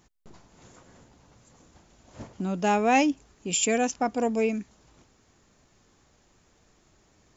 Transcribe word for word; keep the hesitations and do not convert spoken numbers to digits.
ну давай еще раз попробуем